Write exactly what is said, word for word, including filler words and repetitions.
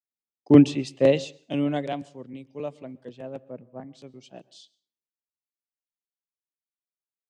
Consisteix en una gran fornícula flanquejada per bancs adossats.